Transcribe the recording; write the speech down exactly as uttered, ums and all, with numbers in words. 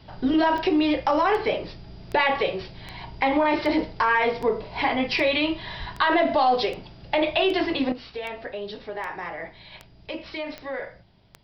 Love can mean a lot of things, bad things. And when I said his eyes were penetrating, I meant bulging. And A doesn't even stand for angel for that matter. It stands for